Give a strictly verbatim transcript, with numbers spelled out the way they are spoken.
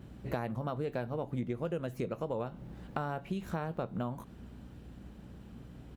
การเขามาผู้จัดการเขาบอกอยู่ดีเขาเดินมาเสียบแล้วเขาบอกว่าอ่าพี่คะแบบน้อง